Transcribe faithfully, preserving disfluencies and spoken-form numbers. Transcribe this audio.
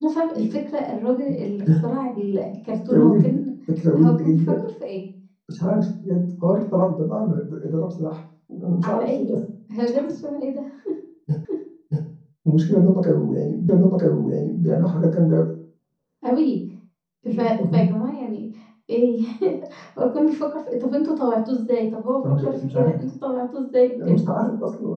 نفهم الفكرة. الراجل اللي اخترع ال- الكرتون فكرة هو ويرد، كان فكرة هو ويرد كان جدا. بيفكر في ايه؟ مش عارف بجد، قرر طلع طلع يضرب سلاح، انا مش على عارف ايه ايه؟ ده. انا بجد مش فاهمة ايه ده. المشكلة ان هم كانوا يعني ان هم كانوا يعني بيعملوا حاجات جامدة قوي. قوي. ف... فيا جماعة يعني ايه؟ هو كان بيفكر في إيه؟ طب انتوا طوعتوه ازاي؟ طب هو انا مش فكر في مش كده، عارف، انتوا طوعتوه ازاي انا بجد؟ مش عارف اصلا.